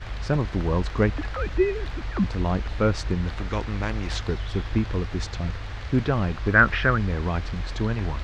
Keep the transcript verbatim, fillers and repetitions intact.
Some of the world's greatest come to light first in the forgotten manuscripts of people of this type, who died without showing their writings to anyone.